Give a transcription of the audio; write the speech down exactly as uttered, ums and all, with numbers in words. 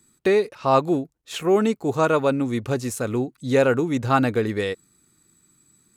ಟೆ ಹಾಗೂ ಶ್ರೋಣಿ ಕುಹರವನ್ನು ವಿಭಜಿಸಲು ಎರಡು ವಿಧಾನಗಳಿವೆ.